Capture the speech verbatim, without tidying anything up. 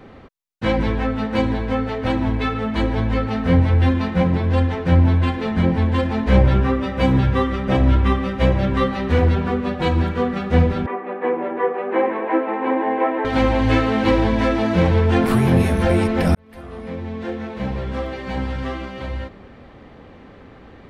Premium Beat.